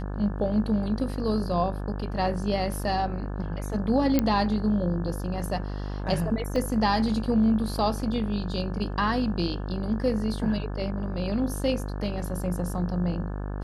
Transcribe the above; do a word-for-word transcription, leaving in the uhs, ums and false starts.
um ponto muito filosófico que trazia essa, essa dualidade do mundo, assim, essa, essa Aham. necessidade de que o mundo só se divide entre A e B e nunca existe um meio termo no meio. Eu não sei se tu tem essa sensação também.